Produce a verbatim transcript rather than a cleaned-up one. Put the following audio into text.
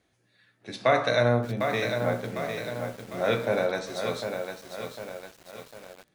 Despite the error being made by the low paralysis was